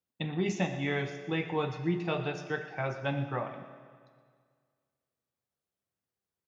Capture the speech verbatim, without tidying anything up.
In recent years, Lakewood's retail district has been growing.